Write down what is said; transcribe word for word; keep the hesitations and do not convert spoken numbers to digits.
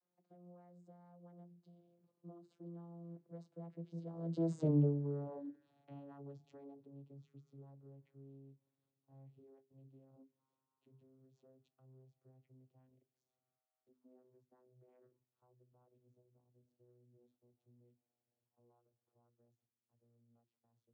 was uh, one of the most renowned respiratory physiologists in the world, and I was trained at the Macon three C laboratory uh, here at McGill to do research on respiratory mechanics. If we understand better how the body is involved, it's very useful to make a lot of progress at a much faster